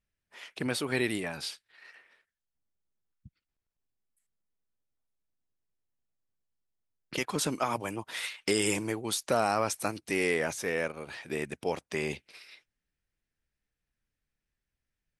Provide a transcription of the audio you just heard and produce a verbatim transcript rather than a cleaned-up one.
¿Qué me sugerirías? ¿Qué cosa? Ah, bueno, eh, me gusta bastante hacer de deporte.